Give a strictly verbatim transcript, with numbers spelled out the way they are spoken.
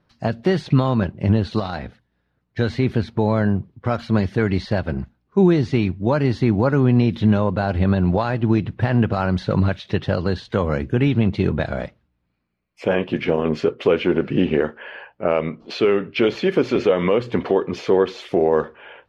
At this moment in his life, Josephus born approximately thirty-seven. Who is he? What is he? What do we need to know about him? And why do we depend upon him so much to tell this story? Good evening to you, Barry. Thank you, John. It's a pleasure to be here. Um, so Josephus is our most important source for